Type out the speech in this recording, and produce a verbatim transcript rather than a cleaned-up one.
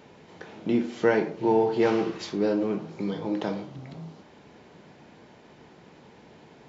Deep Fried Ngoh Hiang IS Well known in My Hometown